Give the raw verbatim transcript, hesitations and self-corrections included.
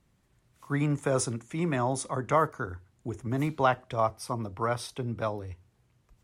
Green pheasant females are darker, with many black dots on the breast and belly.